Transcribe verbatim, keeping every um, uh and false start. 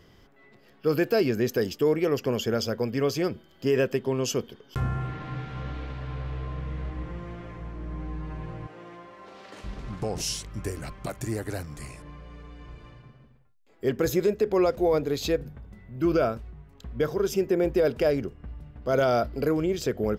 Los detalles de esta historia los conocerás a continuación. Quédate con nosotros. Voz de la Patria Grande. El presidente polaco Andrzej Duda viajó recientemente al Cairo para reunirse con el